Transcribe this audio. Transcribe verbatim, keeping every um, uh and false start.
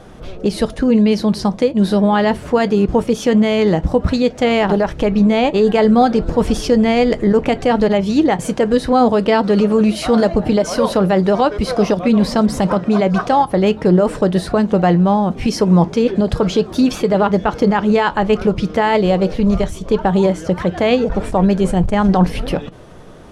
et surtout une maison de santé. Nous aurons à la fois des professionnels propriétaires de leur cabinet et également des professionnels locataires de la ville. C'est un besoin au regard de l'évolution de la population sur le Val d'Europe, puisqu'aujourd'hui nous sommes cinquante mille habitants. Il fallait que l'offre de soins globalement puisse augmenter. Notre objectif, c'est d'avoir des partenariats avec l'hôpital et avec l'université Paris-Est Créteil pour former des internes dans le futur.